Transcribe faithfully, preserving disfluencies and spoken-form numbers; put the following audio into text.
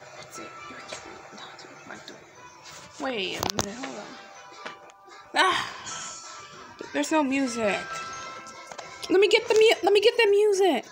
That's it. You're three. No, three. One, two. Wait a minute. Hold on. Ah! There's no music. Let me get the mu- Let me get the music.